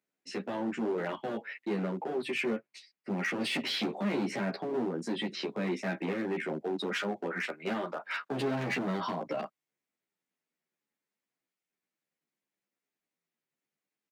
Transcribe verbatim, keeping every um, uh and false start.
一些帮助，然后也能够就是怎么说去体会一下，通过文字去体会一下别人的这种工作生活是什么样的，我觉得还是蛮好的。